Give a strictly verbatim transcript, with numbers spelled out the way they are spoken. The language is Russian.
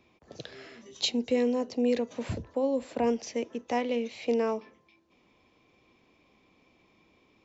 чемпионат мира по футболу франция италия финал